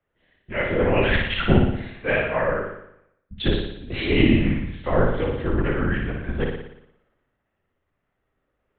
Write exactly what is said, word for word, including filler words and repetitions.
You know, if there are a lot of schools that are just hating star films for whatever reason, it's like,